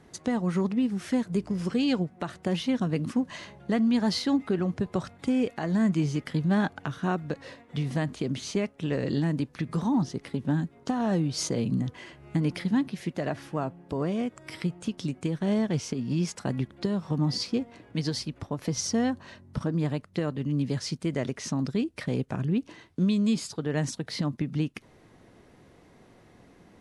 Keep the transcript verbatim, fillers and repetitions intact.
J'espère aujourd'hui vous faire découvrir ou partager avec vous l'admiration que l'on peut porter à l'un des écrivains arabes du vingtième siècle, l'un des plus grands écrivains, Taha Hussein. Un écrivain qui fut à la fois poète, critique littéraire, essayiste, traducteur, romancier, mais aussi professeur, premier recteur de l'université d'Alexandrie, créée par lui, ministre de l'instruction publique